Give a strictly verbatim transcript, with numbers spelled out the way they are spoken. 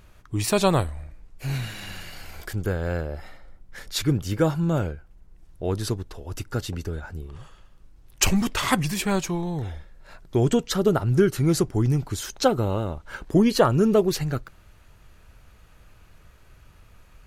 의사잖아요. 근데 지금 네가 한 말 어디서부터 어디까지 믿어야 하니? 전부 다 믿으셔야죠. 너조차도 남들 등에서 보이는 그 숫자가 보이지 않는다고 생각...